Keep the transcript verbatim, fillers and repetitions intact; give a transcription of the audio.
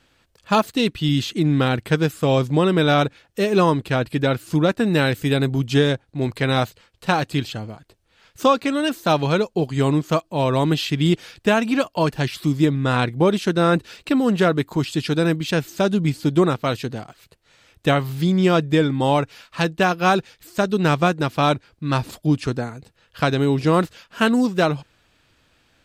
هفته پیش این مرکز سازمان ملل اعلام کرد که در صورت نرسیدن بودجه ممکن است تعطیل شود. ساکنان سواحل اقیانوس آرام شری درگیر آتش سوزی مرگباری شدند که منجر به کشته شدن بیش از صد و بیست و دو نفر شده است. در وینیا دل مار حداقل صد و نود نفر مفقود شدند. خدمه اورژانس هنوز در